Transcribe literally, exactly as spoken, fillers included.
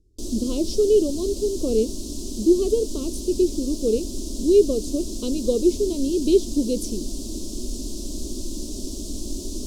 ভার্শনি রোমন্থন করেন, দু হাজার পাঁচ থেকে শুরু করে দুই বছর আমি গবেষণা নিয়ে বেশ ভুগেছি।